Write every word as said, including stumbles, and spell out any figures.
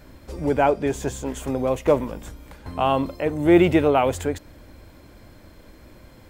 without the assistance from the Welsh Government. Um, it really did allow us to